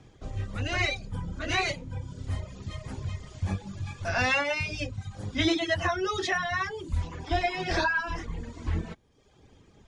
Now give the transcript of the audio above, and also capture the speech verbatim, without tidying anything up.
Mani, Mani. Ê, gì gì gìทำลูกฉันเย้ค่ะ